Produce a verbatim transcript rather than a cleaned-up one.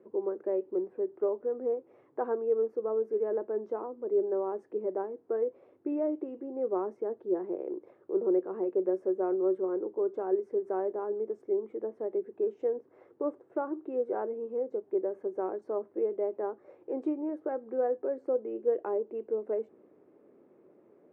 हुकूमत का एक मुनफरद प्रोग्राम है। ताहम ये मनसूबा वज़ीर आला पंजाब मरियम नवाज की हिदायत पर पी आई टी बी ने वासिया किया है। उन्होंने कहा है कि दस हज़ार नौजवानों को चालीस से ज़ायद आलमी तस्लीम शुदा सर्टिफिकेशन मुफ्त फ्राहम किए जा रहे हैं, जबकि दस हज़ार software, data engineers, web developers और दीगर आई टी प्रोफेशनल